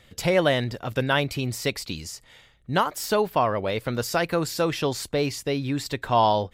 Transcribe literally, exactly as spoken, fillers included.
tail end of the nineteen sixties, not so far away from the psychosocial space they used to call